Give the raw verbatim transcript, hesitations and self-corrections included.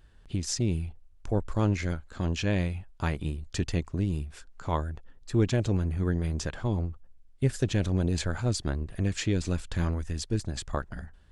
Ici, pour prendre congé, that is, to take leave, card, to a gentleman who remains at home, if the gentleman is her husband and if she has left town with his business partner.